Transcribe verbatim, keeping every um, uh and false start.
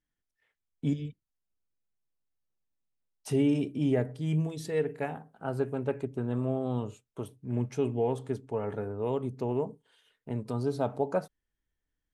Y sí, y aquí muy cerca, haz de cuenta que tenemos pues muchos bosques por alrededor y todo. Entonces, a pocas